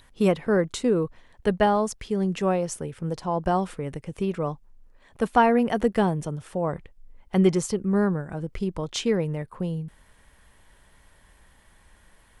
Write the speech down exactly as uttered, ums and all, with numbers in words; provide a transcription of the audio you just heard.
He had heard, too, the bells pealing joyously from the tall belfry of the cathedral, the firing of the guns on the fort, and the distant murmur of the people cheering their queen.